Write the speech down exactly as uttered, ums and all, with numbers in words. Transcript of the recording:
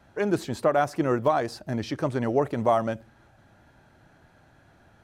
industry and start asking her advice, and if she comes in your work environment,